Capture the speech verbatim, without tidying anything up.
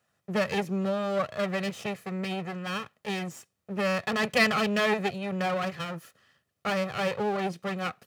that is more of an issue for me than that is the, and again, I know that you know I have, I, I always bring up